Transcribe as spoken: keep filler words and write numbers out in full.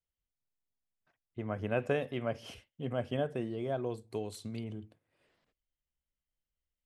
Imagínate, imagi- imagínate, llegue a los dos mil.